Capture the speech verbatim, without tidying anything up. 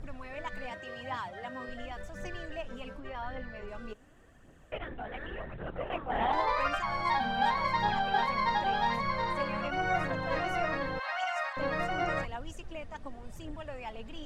Promueve la creatividad, la movilidad sostenible y el cuidado del medio ambiente. Celebremos nuestra tradición y disfrutemos juntos de la bicicleta como un símbolo de alegría.